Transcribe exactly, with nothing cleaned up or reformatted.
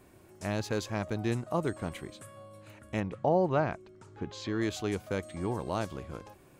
as has happened in other countries. And all that could seriously affect your livelihood.